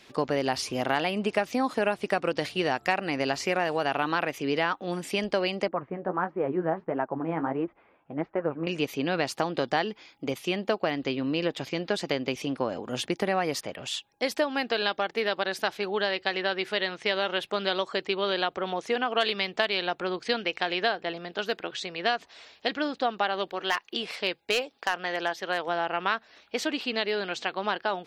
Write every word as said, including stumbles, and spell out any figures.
COPE de la Sierra. La indicación geográfica protegida carne de la Sierra de Guadarrama recibirá un ciento veinte por ciento más de ayudas de la Comunidad de Madrid en este dos mil diecinueve, hasta un total de ciento cuarenta y un mil ochocientos setenta y cinco euros. Victoria Ballesteros. Este aumento en la partida para esta figura de calidad diferenciada responde al objetivo de la promoción agroalimentaria y la producción de calidad de alimentos de proximidad. El producto amparado por la I G P, carne de la Sierra de Guadarrama, es originario de nuestra comarca, aunque